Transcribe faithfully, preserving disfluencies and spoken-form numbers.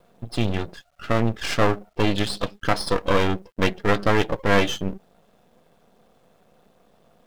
Continued, chronic shortages of castor oil make rotary operation